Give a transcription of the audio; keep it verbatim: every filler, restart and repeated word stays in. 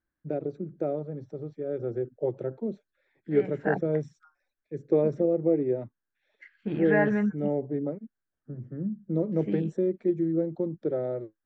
dar resultados en esta sociedad es hacer otra cosa. Y otra cosa Exacto. es, es toda esa barbaridad. Sí, Pues realmente, no, me ima- ujú, no, no sí. pensé que yo iba a encontrar